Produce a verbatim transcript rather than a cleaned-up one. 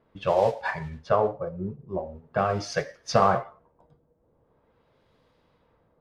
咗坪洲永隆街食齋